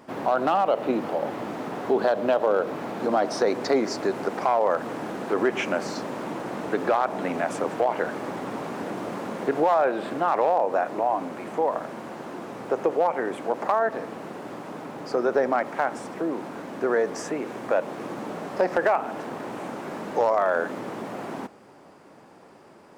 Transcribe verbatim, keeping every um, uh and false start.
are not a people who had never, you might say, tasted the power, the richness, the godliness of water. It was not all that long before that the waters were parted so that they might pass through the Red Sea, but they forgot, or